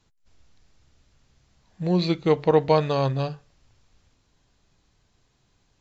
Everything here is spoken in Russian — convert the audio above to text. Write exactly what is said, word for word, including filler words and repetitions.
музыка про банана